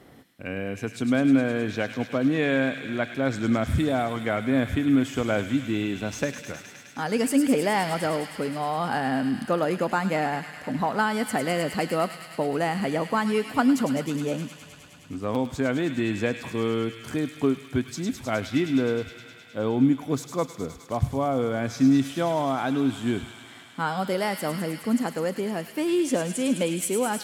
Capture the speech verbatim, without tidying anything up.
Euh, cette semaine, euh, j'ai accompagné euh, la classe de ma fille à regarder un film sur la vie des insectes. 啊，呢個星期咧，我就陪我誒個女嗰班嘅同學啦，一齊咧就睇到一部咧係有關於昆蟲嘅電影。Nous avons observé des êtres très petits, fragiles, euh, au microscope, parfois euh, insignifiants à nos yeux. 啊，我哋咧就係觀察到一啲係非常之微小啊。